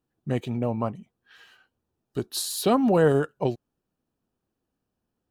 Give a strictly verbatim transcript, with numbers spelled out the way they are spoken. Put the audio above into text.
making no money. But somewhere